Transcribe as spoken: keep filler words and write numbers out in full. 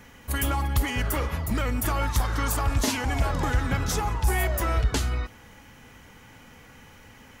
Feel like people, mental shackles and chain in a brain, them shot people.